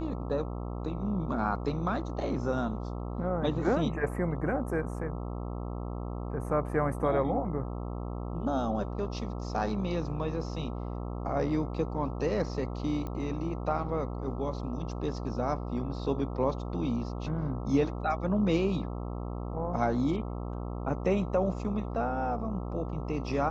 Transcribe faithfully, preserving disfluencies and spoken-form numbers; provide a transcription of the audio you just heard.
deve, tem, ah, tem mais de dez anos. Ah, mas, é grande? Assim, é filme grande? Você, você, você sabe se é uma história não, longa? Não, é porque eu tive que sair mesmo, mas assim, aí o que acontece é que ele tava, eu gosto muito de pesquisar filmes sobre plot twist, hum. e ele tava no meio. Oh. Aí, até então o filme tava um pouco entediado.